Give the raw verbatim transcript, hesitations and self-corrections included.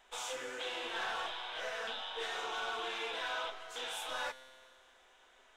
Shooting out and billowing out just like